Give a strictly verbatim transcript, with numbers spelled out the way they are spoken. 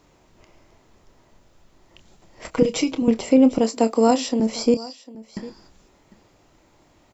включить мультфильм простоквашино все серии